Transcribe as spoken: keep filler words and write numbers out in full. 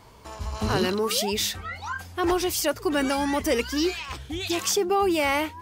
Ale musisz. A może w środku będą motylki? Jak się boję.